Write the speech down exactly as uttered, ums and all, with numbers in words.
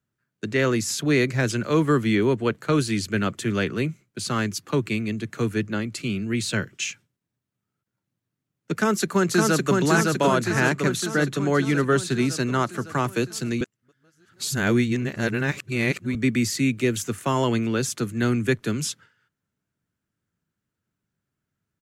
The Daily Swig has an overview of what Cozy's been up to lately, besides poking into COVID nineteen research. The consequences, consequences of the Blackbaud hack have spread to more universities and not-for-profits in the B B C gives the following list of known victims.